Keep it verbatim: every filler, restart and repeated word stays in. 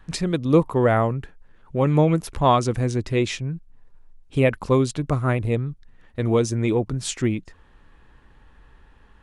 timid look around, one moment's pause of hesitation. He had closed it behind him and was in the open street.